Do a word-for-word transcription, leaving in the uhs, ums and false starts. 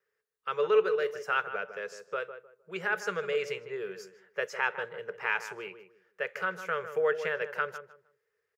I'm a little bit late to talk about this, but we have some amazing news that's happened in the past week that comes from four chan, that comes